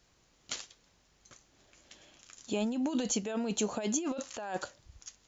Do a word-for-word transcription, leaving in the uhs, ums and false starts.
я не буду тебя мыть уходи вот так